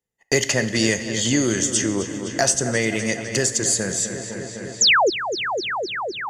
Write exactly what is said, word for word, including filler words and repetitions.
It can be used to estimating distances.